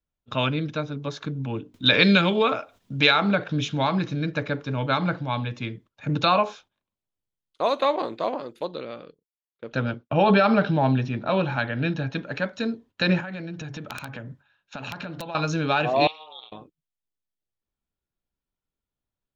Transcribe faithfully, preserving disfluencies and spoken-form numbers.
القوانين بتاعة الباسكت بول، لان هو بيعاملك مش معاملة ان انت كابتن، هو بيعاملك معاملتين. تحب تعرف؟ اه طبعا طبعا، اتفضل يا كابتن. تمام، هو بيعاملك معاملتين. اول حاجة ان انت هتبقى كابتن، تاني حاجة ان انت هتبقى حكم. فالحكم طبعا لازم يبقى عارف ايه. اه